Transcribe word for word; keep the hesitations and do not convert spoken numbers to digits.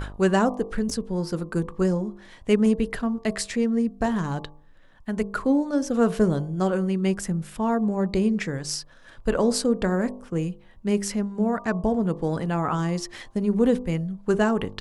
Without the principles of a good will, they may become extremely bad, and the coolness of a villain not only makes him far more dangerous, but also directly makes him more abominable in our eyes than he would have been without it.